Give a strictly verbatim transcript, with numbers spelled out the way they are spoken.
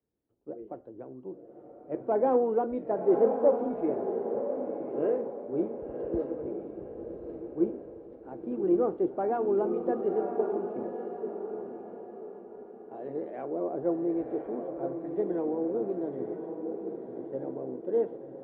Partageant tot. Et pagàvem la meitat dels impostos un fiel. Eh? Oui. Oui. Aquí els nostres pagàvem la meitat dels impostos un fiel. Això un minut de sus, al principi no ho hem dit, no n'hi ha. Serà un tres.